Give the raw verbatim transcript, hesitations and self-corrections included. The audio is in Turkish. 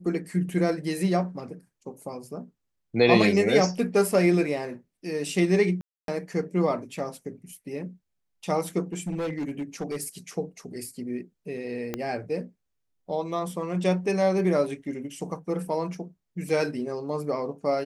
böyle kültürel gezi yapmadık çok fazla. Nereye Ama yine de gezdiniz? yaptık da sayılır yani. Ee, şeylere gittik. Bir tane köprü vardı, Charles Köprüsü diye. Charles Köprüsü'nde yürüdük. Çok eski, çok çok eski bir e, yerde. Ondan sonra caddelerde birazcık yürüdük. Sokakları falan çok güzeldi. İnanılmaz bir Avrupa